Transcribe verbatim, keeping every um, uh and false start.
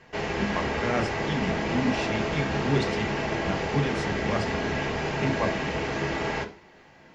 И показ, и ведущие, и гости находятся у вас на Ты